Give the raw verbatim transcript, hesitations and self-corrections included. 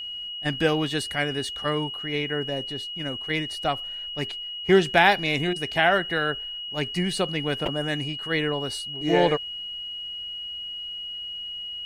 And Bill was just kind of this co-creator that just, you know, created stuff like, here's Batman, here's the character, like do something with him. And then he created all this world. Yeah.